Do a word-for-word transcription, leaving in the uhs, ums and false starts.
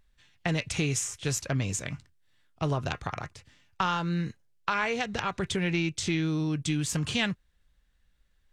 and it tastes just amazing. I love that product. Um, I had the opportunity to do some canned